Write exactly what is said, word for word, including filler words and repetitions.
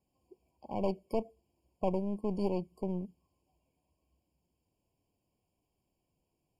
அடைக்கப் படுங்குதிரைக்கும்